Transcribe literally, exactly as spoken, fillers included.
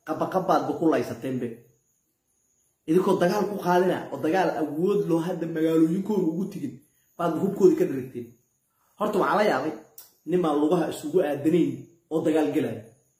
qaba qabaad ku laysateembe idinko dagaal ku qaadina oo dagaal awood loo hadda magaalooyinkooda ugu tigin baad hubkoodi ka dirigteen horta waxa la yaabay nima lugaha isugu aadanayn oo dagaal galay